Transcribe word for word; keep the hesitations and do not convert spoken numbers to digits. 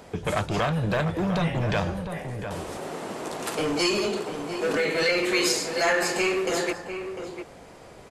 peraturan dan undang-undang. Indeed, the regulatory landscape is